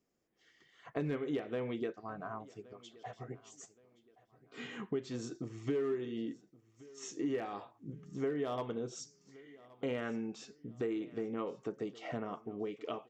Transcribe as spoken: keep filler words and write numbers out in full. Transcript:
And then, yeah, then we get the line, I don't think those are memories. Which is very, yeah, very ominous. And they they know that they cannot wake up